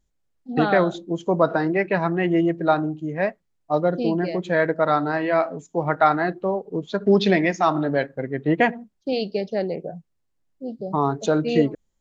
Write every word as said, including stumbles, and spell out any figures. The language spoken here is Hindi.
ठीक है, हाँ। उस उसको बताएंगे कि हमने ये ये प्लानिंग की है, अगर ठीक तूने है। कुछ ऐड कराना है या उसको हटाना है तो उससे पूछ लेंगे सामने बैठ करके, ठीक है। ठीक है, चलेगा। ठीक है, हाँ चल रखती ठीक हूँ। है।